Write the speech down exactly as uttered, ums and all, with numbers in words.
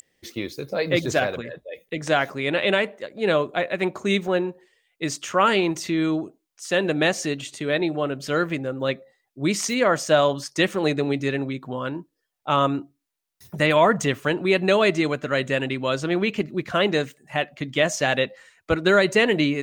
excuse. The Titans exactly. just had a bad day. Exactly. And, and I, you know, I, I think Cleveland is trying to send a message to anyone observing them. Like, we see ourselves differently than we did in week one. Um, they are different. We had no idea what their identity was. I mean, we could, we kind of had, could guess at it, but their identity